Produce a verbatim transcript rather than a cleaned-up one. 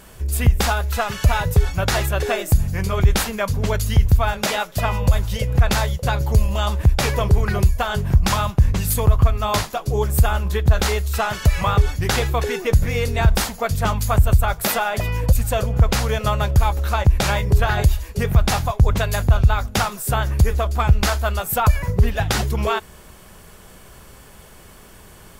Tsy tsatra mitady na taiza taiza ianao le tsiny amboadity fa miaritra amin'ny mangidy ka nahitako mamy teto amboniny tany mamy nisorako anao daholo zany rehetrarehetra zany mamy ekefa petepe ny ady sokatra amin'ny fasasako zaiky tsy tsaroka akory ianao nankapokay na indraiky efa tafa oatra ny atalako tamin'izany eto ampaninatana za mila itomany